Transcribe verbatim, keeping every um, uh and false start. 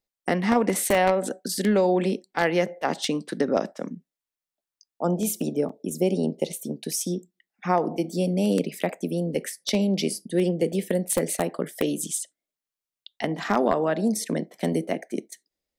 and how the cells slowly are reattaching to the bottom. On this video, it's very interesting to see how the D N A refractive index changes during the different cell cycle phases, and how our instrument can detect it.